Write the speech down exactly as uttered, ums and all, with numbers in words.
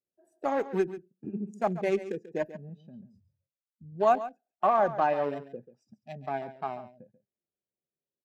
Start with some basic definitions. What are bioethics and biopolitics?